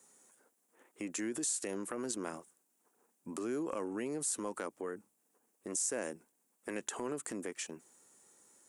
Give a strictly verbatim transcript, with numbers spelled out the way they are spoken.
He drew the stem from his mouth, blew a ring of smoke upward, and said, in a tone of conviction,